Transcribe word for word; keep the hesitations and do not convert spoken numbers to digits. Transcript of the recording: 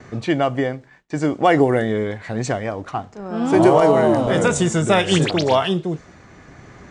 你去那边，就是外国人也很想要看，对，所以就外国人。哎，这其实在印度啊，印度。